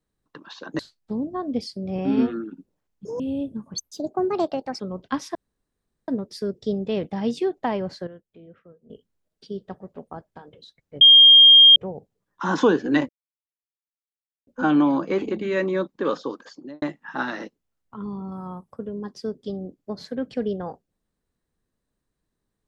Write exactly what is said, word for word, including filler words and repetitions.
ってましたね。そうなんですうね。ん。えー、なんかシリコンバレーというと、その朝の通勤で大渋滞をするっていうふうに聞いたことがあったんですけど、あ、そうですね。あの、エリエリアによってはそうですね。はい。ああ、車通勤をする距離の